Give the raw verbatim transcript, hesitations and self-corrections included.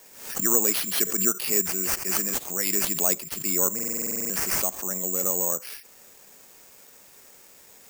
your relationship with your kids is, isn't as great as you'd like it to be, or maybe this is suffering a little, or